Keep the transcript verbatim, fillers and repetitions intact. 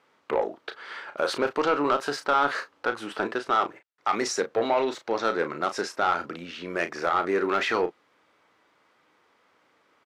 plout. Jsme v pořadu Na cestách, tak zůstaňte s námi. A my se pomalu s pořadem Na cestách blížíme k závěru našeho